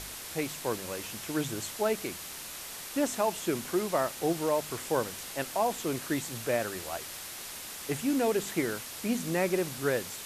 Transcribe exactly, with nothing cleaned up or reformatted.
paste formulation to resist flaking. This helps to improve our overall performance and also increases battery life. If you notice here, these negative grids